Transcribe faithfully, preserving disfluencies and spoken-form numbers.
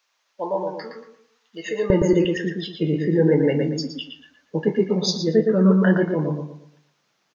Pendant longtemps, les phénomènes électriques et les phénomènes magnétiques ont été considérés comme indépendants.